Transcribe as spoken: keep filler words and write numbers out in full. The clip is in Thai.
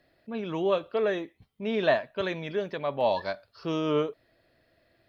ไม่รู้อะ ก็เลย นี่แหละ ก็เลยมีเรื่องจะมาบอกอะ คือ